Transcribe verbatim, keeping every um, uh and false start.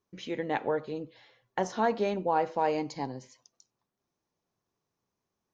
computer networking as high-gain Wi-Fi antennas.